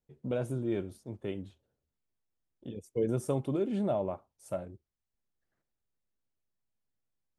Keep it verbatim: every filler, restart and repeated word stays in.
brasileiros, entende? E as coisas são tudo original lá, sabe?